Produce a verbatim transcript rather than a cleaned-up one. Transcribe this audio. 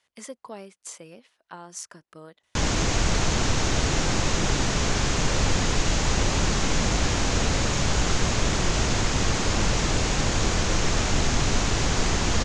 Is it quite safe? asked Cuthbert.